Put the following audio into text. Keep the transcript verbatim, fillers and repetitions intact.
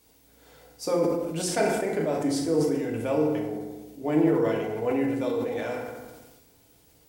So just kind of think about these skills that you're developing when you're writing, when you're developing a,